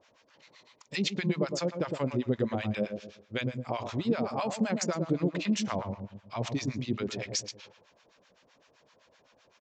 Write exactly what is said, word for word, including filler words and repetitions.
Ich bin überzeugt davon, liebe Gemeinde, wenn auch wir aufmerksam genug hinschauen auf diesen Bibeltext,